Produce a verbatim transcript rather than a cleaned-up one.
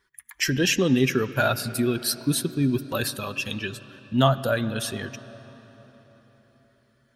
Traditional naturopaths deal exclusively with lifestyle changes, not diagnosing or